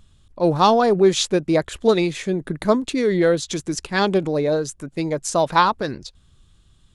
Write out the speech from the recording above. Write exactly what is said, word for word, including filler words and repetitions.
Oh, how I wish that the explanation could come to your ears just as candidly as the thing itself happens.